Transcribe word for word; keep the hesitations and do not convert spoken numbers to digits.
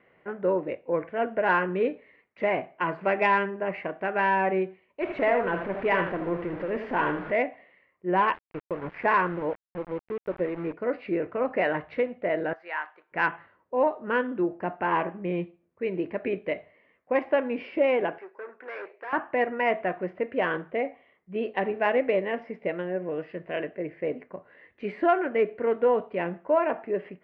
dove oltre al Brahmi c'è Ashwagandha, Shatavari e c'è un'altra pianta molto interessante, la che conosciamo soprattutto per il microcircolo, che è la centella asiatica o Manduka parmi. Quindi capite, questa miscela più completa permette a queste piante di arrivare bene al sistema nervoso centrale periferico. Ci sono dei prodotti ancora più efficaci